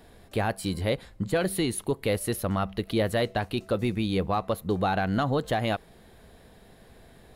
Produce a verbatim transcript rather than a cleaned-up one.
क्या चीज है, जड़ से इसको कैसे समाप्त किया जाए ताकि कभी भी ये वापस दोबारा न हो, चाहे